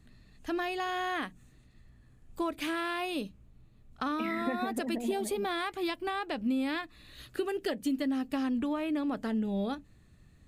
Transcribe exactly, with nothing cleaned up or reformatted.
ทำไมล่ะโกรธใครอ๋อจะไปเที่ยวใช่ไหมพยักหน้าแบบเนี้ยคือมันเกิดจินตนาการด้วยเนอะหมอตาโน